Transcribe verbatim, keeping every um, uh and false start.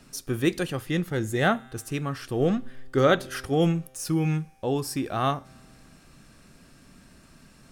Es bewegt euch auf jeden Fall sehr, das Thema Strom. Gehört Strom zum O C R